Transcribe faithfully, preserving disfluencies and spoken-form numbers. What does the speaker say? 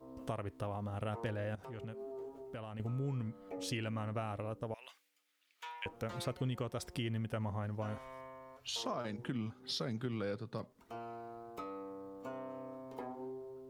tarvittavaa määrää pelejä, jos ne pelaa niin kuin mun silmään väärällä tavalla. Että saatko Niko tästä kiinni, mitä mä hain vai? Sain kyllä, sain kyllä ja tota...